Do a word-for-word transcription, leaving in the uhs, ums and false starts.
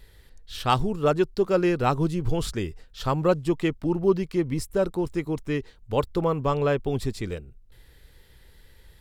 শাহুর রাজত্বকালে রাঘোজি ভোঁসলে সাম্রাজ্যকে পূর্ব দিকে বিস্তার করতে করতে বর্তমান বাংলায় পৌঁছেছিলেন।